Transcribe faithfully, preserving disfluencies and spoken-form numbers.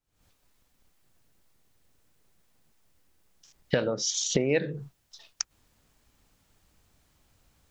चलो शेर।